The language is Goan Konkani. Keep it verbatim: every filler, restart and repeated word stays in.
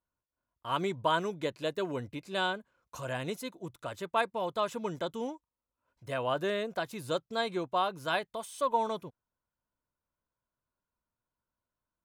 आमी बांदूंक घेतल्या त्या वणटींतल्यान खऱ्यांनीच एक उदकाचें पायप व्हांवता अशें म्हणटा तूं? देवादयेन, ताची जतनाय घेवपाक जाय तस्सो गवंडो तूं.